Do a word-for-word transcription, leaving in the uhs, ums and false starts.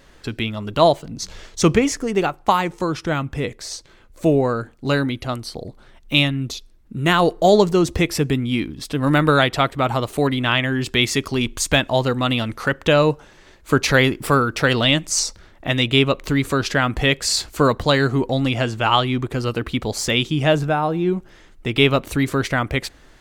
to being on the Dolphins. So basically they got five first-round picks for Laremy Tunsil, and now all of those picks have been used. And remember I talked about how the 49ers basically spent all their money on crypto for Trey, for Trey Lance, and they gave up three first-round picks for a player who only has value because other people say he has value. They gave up three first-round picks.